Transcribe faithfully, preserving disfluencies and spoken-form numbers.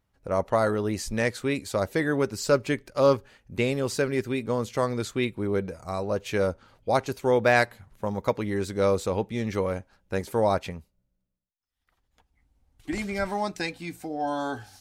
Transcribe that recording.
that I'll probably release next week. So I figured with the subject of Daniel's seventieth week going strong this week, we would uh, let you watch a throwback from a couple years ago. So I hope you enjoy. Thanks for watching. Good evening, everyone. Thank you for